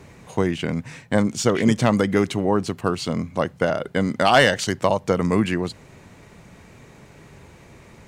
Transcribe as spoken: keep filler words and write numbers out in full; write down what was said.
equation. And so anytime they go towards a person like that, and I actually thought that emoji was